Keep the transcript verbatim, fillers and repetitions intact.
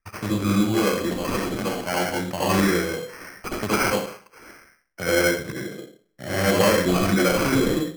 de nous, euh, qui ont entendu parler euh, euh, euh, ouais, de la